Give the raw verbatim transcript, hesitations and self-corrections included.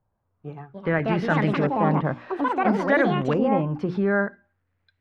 Yeah. Did I do something to offend her? Instead of waiting to hear